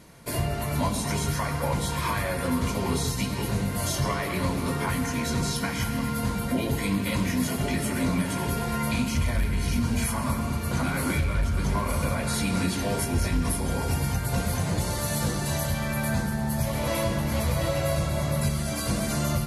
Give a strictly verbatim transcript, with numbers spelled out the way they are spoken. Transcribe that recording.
Monstrous tripods higher than the tallest steeple, striding over the pine trees and smashing them. Walking engines of glittering metal, each carried a huge funnel, and I realized with horror that I'd seen this awful thing before.